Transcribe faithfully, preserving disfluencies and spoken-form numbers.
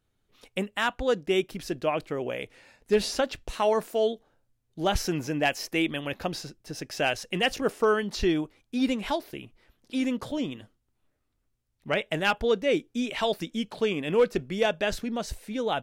An apple a day keeps the doctor away. There's such powerful lessons in that statement when it comes to, to success. And that's referring to eating healthy, eating clean, right? An apple a day, eat healthy, eat clean. In order to be our best, we must feel our